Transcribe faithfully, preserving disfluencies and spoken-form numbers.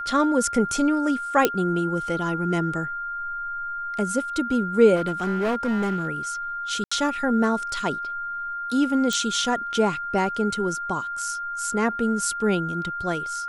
Tom was continually frightening me with it, I remember. As if to be rid of unwelcome memories, she shut her mouth tight, even as she shut Jack back into his box, snapping the spring into place.